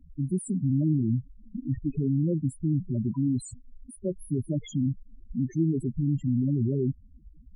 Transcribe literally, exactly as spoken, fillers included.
and this is memory, which became more distinct by degrees, stepped to affection, and drew his attention right away.